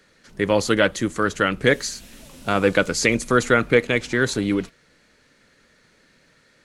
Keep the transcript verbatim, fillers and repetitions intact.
They've also got two first-round picks. Uh, they've got the Saints' first-round pick next year, so you would